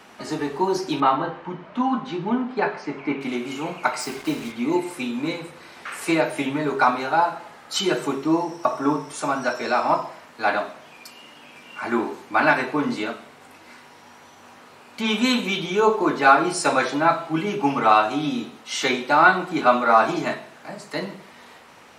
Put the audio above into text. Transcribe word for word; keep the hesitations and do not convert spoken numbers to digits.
C'est because imam pour tout le monde qui accepte la télévision, accepte la vidéo, filmer, faire filmer la caméra, tirer photo, upload, tout ça, on a fait la rente là-dedans. Alors, je vais répondre dire, T V vidéo को जारी समझना कुली गुमराही शैतान की हमराही है